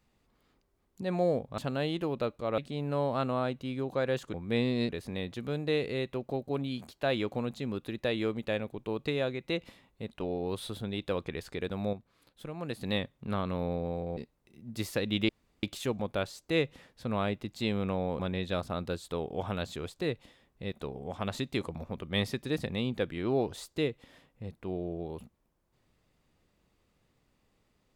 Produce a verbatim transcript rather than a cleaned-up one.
でも社内移動だから最近のあの アイティー 業界らしく面ですね、自分で、えー、とここに行きたいよ、このチーム移りたいよみたいなことを手を挙げて、えー、と進んでいったわけですけれども、それもですね、あのー、実際履歴書も出してその相手チームのマネージャーさんたちとお話をして、えー、とお話っていうかもう本当面接ですよね、インタビューをして、えっ、ー、と